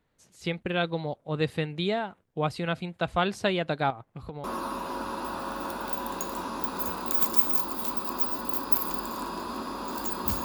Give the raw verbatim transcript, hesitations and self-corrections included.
siempre era como o defendía o hacía una finta falsa y atacaba. Es como...